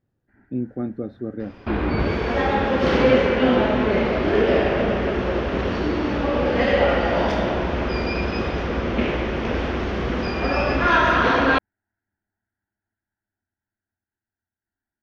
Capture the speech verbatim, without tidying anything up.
en cuanto a su reactividad.